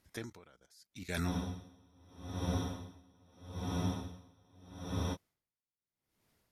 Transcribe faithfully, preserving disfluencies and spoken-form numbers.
temporadas y ganó